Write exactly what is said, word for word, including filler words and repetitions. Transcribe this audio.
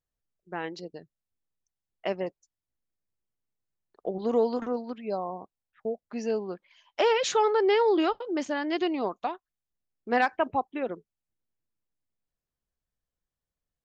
Bence de. Evet. Olur olur olur ya. Çok güzel olur. E şu anda ne oluyor? Mesela ne dönüyor orada? Meraktan patlıyorum.